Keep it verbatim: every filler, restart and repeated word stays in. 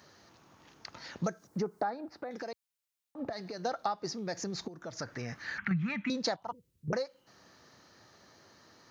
But जो time spend करेंगे कम time के अंदर आप इसमें मैक्सिमम स्कोर कर सकते हैं। तो ये तीन चैप्टर बड़े